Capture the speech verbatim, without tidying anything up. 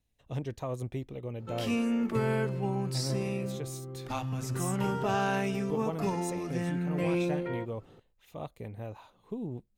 a hundred thousand people are going to die. Kingbird won't sing. It's just Papa's it's, gonna buy you a golden ring. You kind of watch that and you go, fucking hell, who